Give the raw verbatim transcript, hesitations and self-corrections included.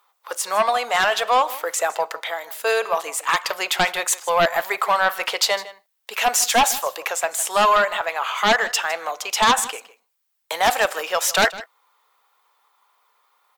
What's normally manageable, for example, preparing food while he's actively trying to explore every corner of the kitchen, becomes stressful because I'm slower and having a harder time multitasking. Inevitably, he'll start